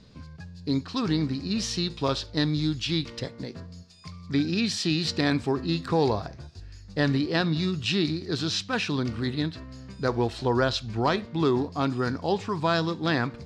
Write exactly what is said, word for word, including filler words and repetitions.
including the E C plus M U G technique. The E C stands for E. coli, and the M U G is a special ingredient that will fluoresce bright blue under an ultraviolet lamp